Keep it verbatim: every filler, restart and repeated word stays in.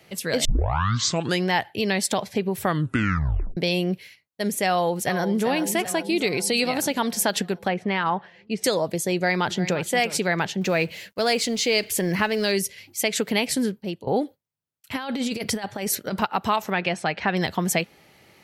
It's really it's something that, you know, stops people from being themselves and enjoying sex like you do. So you've yeah. obviously come to such a good place now. You still obviously very much very enjoy much sex. Enjoy. You very much enjoy relationships and having those sexual connections with people. How did you get to that place apart from, I guess, like having that conversation?